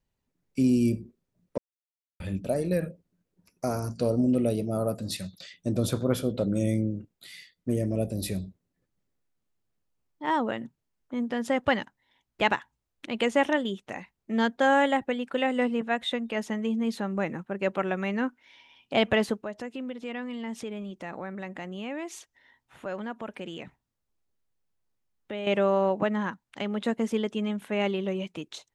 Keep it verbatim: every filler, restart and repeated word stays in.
Y pues, el tráiler a todo el mundo le ha llamado la atención. Entonces por eso también me llamó la atención. Ah, bueno. Entonces, bueno, ya va. Hay que ser realistas. No todas las películas, los live action que hacen Disney son buenos, porque por lo menos el presupuesto que invirtieron en La Sirenita o en Blancanieves fue una porquería. Pero bueno, ajá, hay muchos que sí le tienen fe a Lilo y Stitch.